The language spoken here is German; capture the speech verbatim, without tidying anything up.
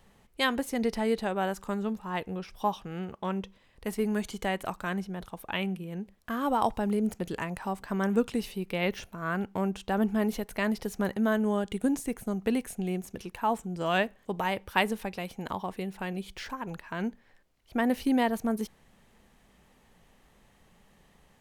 ja ein bisschen detaillierter über das Konsumverhalten gesprochen und deswegen möchte ich da jetzt auch gar nicht mehr drauf eingehen. Aber auch beim Lebensmitteleinkauf kann man wirklich viel Geld sparen und damit meine ich jetzt gar nicht, dass man immer nur die günstigsten und billigsten Lebensmittel kaufen soll, wobei Preise vergleichen auch auf jeden Fall nicht schaden kann. Ich meine vielmehr, dass man sich